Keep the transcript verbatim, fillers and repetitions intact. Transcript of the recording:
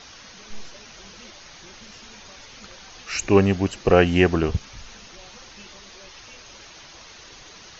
Что-нибудь про еблю.